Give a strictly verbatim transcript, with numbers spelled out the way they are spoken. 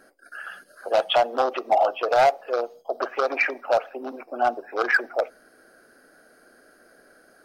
و چند موج مهاجرت، خب بسیاریشون فارسی نمی‌کنن، بسیاریشون فارسی